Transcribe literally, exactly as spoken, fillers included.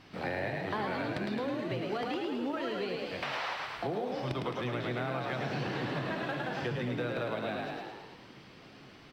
Eh? Ah, molt bé, ho ha dit molt bé. Uf, no t'ho pots imaginar les ganes que tinc de treballar.